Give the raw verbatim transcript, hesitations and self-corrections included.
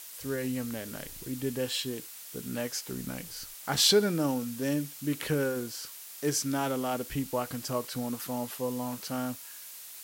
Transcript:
three a.m. that night. We did that shit the next three nights. I should have known then, because it's not a lot of people I can talk to on the phone for a long time.